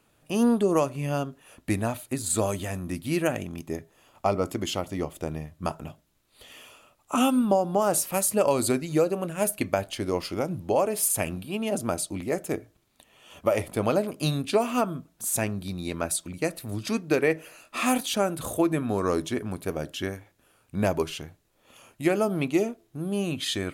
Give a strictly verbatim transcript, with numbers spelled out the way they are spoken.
این دوراهی هم به نفع زایندگی رأی میده، البته به شرط یافتن معنا. اما ما از فصل آزادی یادمون هست که بچه دار شدن بار سنگینی از مسئولیته و احتمالاً اینجا هم سنگینی مسئولیت وجود داره، هرچند خود مراجع متوجه نباشه. یالا میگه میشه